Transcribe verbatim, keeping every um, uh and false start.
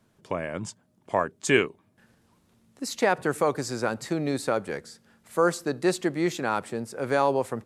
Plans, Part two. This chapter focuses on two new subjects. First, the distribution options available from